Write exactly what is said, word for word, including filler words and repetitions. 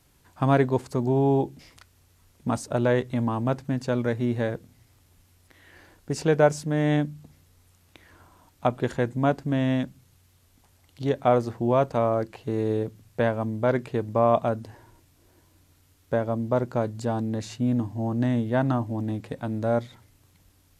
हमारी गुफ्तगू मसअला इमामत में चल रही है। पिछले दर्स में आपकी खिदमत में ये अर्ज़ हुआ था कि पैगंबर के बाद पैगंबर का जाननशीन होने या ना होने के अंदर